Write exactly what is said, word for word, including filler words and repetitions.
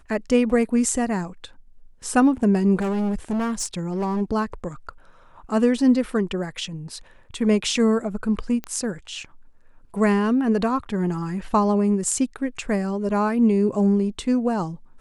At daybreak we set out, some of the men going with the master along Black Brook, others in different directions, to make sure of a complete search. Graham and the doctor and I following the secret trail that I knew only too well